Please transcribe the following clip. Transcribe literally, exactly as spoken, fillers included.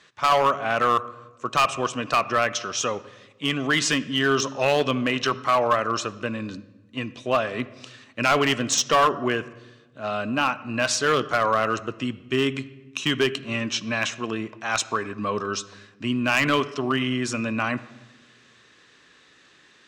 power adder for top sportsman, top dragster. So in recent years, all the major power adders have been in, in play. And I would even start with uh, not necessarily power adders, but the big cubic inch naturally aspirated motors, the nine oh threes and the nine